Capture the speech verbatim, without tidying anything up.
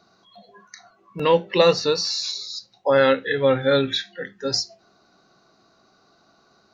No classes were ever held at the school.